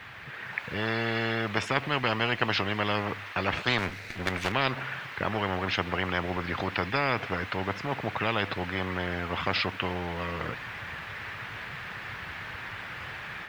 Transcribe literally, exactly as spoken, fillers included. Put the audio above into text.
בסאטמר באמריקה משלמים עליו אלפים לבן זמן. כאמור, הם אומרים שהדברים נאמרו בבדיחות הדעת, והאתרוג עצמו, כמו כלל האתרוגים, רכש אותו